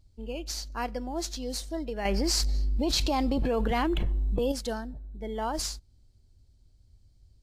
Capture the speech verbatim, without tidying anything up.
Gates are the most useful devices which can be programmed based on the laws